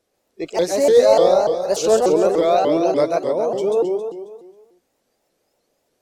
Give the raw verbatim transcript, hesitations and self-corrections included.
एक ऐसे restaurant owner का जो